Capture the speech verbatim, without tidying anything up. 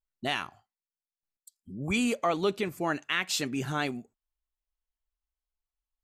Now, we are looking for an action behind